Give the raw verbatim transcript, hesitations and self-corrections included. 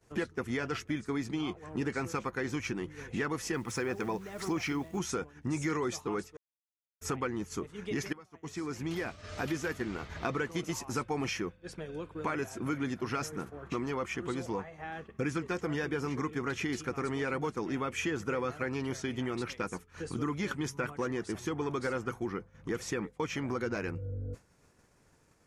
аспектов яда шпильковой змеи не до конца пока изучены. Я бы всем посоветовал в случае укуса не геройствовать в больницу. Если вас укусила змея, обязательно обратитесь за помощью. Палец выглядит ужасно, но мне вообще повезло. Результатом я обязан группе врачей, с которыми я работал, и вообще здравоохранению Соединенных Штатов. В других местах планеты все было бы гораздо хуже. Я всем очень благодарен.